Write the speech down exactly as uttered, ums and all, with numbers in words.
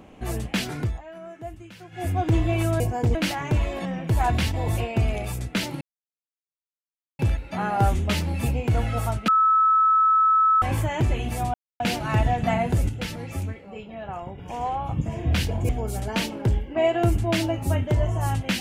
Uh, nandito po kami ngayon dahil sabi po eh uh, magbibigay daw po kami isa sa inyo ngayong araw dahil sixty-first birthday nyo raw po. Hindi po nalaman. Meron pong nagpadala sa amin